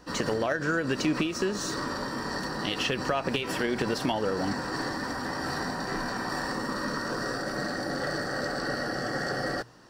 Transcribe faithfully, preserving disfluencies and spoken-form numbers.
to the larger of the two pieces, it should propagate through to the smaller one.